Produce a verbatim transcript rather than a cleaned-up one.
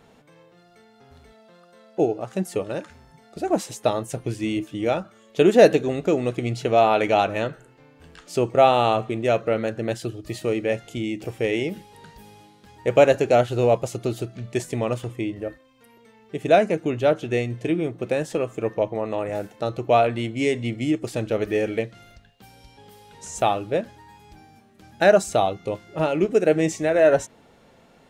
Oh, attenzione. Cos'è questa stanza così figa? Cioè lui ci ha detto che comunque è uno che vinceva le gare, eh. Sopra, quindi ha probabilmente messo tutti i suoi vecchi trofei. E poi ha detto che ha, lasciato, ha passato il, suo, il testimone a suo figlio. If you like a cool judge the intriguing potential of your Pokémon, no niente. Tanto qua gli V e gli V possiamo già vederli. Salve. Aeroassalto. Ah, lui potrebbe insegnare aeroassalto.